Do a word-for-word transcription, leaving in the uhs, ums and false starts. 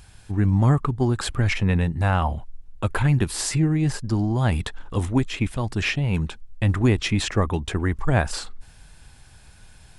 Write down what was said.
remarkable expression in it now, a kind of serious delight of which he felt ashamed and which he struggled to repress.